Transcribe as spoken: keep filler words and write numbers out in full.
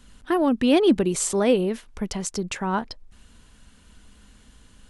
"I won't be anybody's slave," protested Trot.